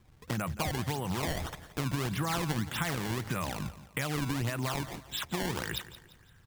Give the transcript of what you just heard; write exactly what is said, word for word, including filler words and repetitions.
and a body full of roll into a drive entirely its own. L E D headlights, spoilers,